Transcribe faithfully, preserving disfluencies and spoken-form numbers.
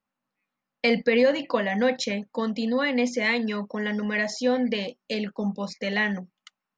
El periódico "La Noche" continúa en ese año con la numeración de "El Compostelano".